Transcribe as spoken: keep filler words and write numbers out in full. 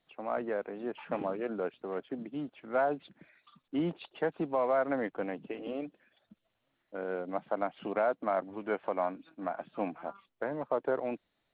شما اگر یه شمایل داشته باشید به هیچ وجه هیچ کسی باور نمیکنه که این مثلا صورت مربوط به فلان معصوم هست. به همین خاطر اون